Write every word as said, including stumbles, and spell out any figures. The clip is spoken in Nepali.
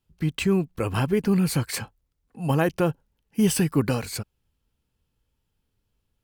पिठ्युँ प्रभावित हुन सक्छ। मलाई त यसैको डर छ।